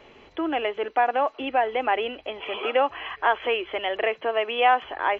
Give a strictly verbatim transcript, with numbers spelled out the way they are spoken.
túneles del Pardo y Valdemarín en sentido A seis. En el resto de vías a